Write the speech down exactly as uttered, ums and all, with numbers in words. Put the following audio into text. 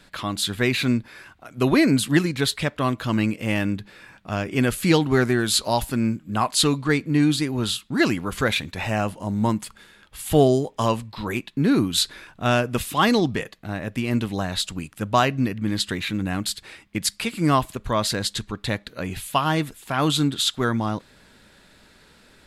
conservation. The winds really just kept on coming, and uh, in a field where there's often not so great news, it was really refreshing to have a month full of great news. Uh, the final bit uh, at the end of last week, the Biden administration announced it's kicking off the process to protect a five thousand square mile